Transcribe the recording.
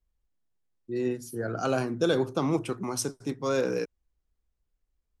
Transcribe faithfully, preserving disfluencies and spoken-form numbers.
Sí, sí, a la, a la gente le gusta mucho como ese tipo de, de